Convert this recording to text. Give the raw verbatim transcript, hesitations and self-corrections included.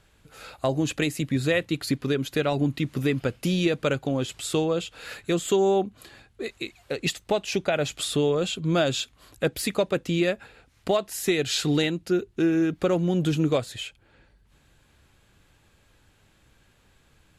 alguns princípios éticos e podemos ter algum tipo de empatia para com as pessoas. Eu sou... Isto pode chocar as pessoas, mas a psicopatia pode ser excelente uh, para o mundo dos negócios.